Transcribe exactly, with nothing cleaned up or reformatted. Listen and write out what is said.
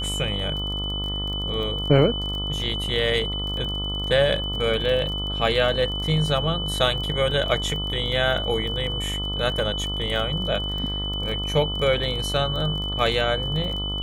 yoksun ya. Bu evet. G T A'de böyle hayal ettiğin zaman sanki böyle açık dünya oyunuymuş. Zaten açık dünya oyunu da çok böyle insanın hayalini